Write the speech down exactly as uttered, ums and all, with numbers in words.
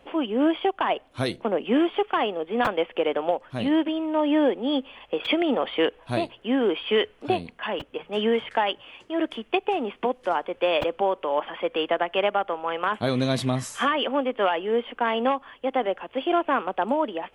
府有趣会、はい、この有趣会の字なんですけれども、はい、郵便の郵にえ趣味の趣、はい、で有趣で、はい、会ですね、有趣会による切手展にスポットを当ててレポートをさせていただければと思います。はい、お願いします。はい、本日は有趣会の矢田部勝弘さん、また毛利康